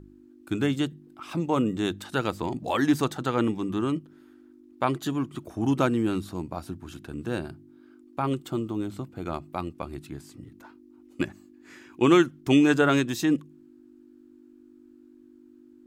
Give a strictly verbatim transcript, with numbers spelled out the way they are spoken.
근데 이제 한번 이제 찾아가서 멀리서 찾아가는 분들은 빵집을 고루 다니면서 맛을 보실 텐데 빵천동에서 배가 빵빵해지겠습니다. 네, 오늘 동네 자랑해 주신